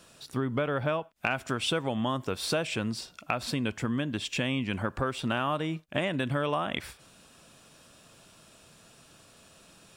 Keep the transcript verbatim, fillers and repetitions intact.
through BetterHelp. After several months of sessions, I've seen a tremendous change in her personality and in her life.